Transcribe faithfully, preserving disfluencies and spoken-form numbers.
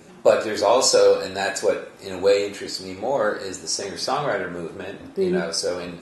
But there's also, and that's what in a way interests me more, is the singer-songwriter movement. Mm-hmm. You know, so in